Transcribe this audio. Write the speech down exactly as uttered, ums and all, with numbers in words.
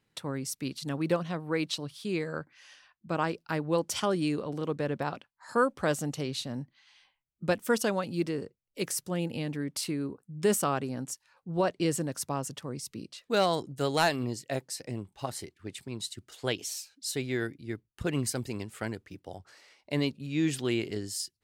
congratulatory speech. Now, we don't have Rachel here, but I, I will tell you a little bit about her presentation. But first, I want you to explain, Andrew, to this audience, what is an expository speech? Well, the Latin is ex imposit, which means to place. So you're you're putting something in front of people, and it usually is